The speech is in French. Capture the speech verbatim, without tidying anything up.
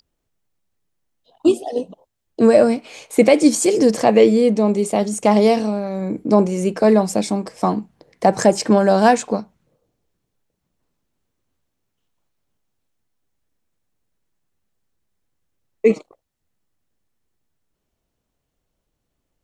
Oui, ça dépend. Ouais, ouais. C'est pas difficile de travailler dans des services carrières, euh, dans des écoles en sachant que, enfin, t'as pratiquement leur âge, quoi. Ok.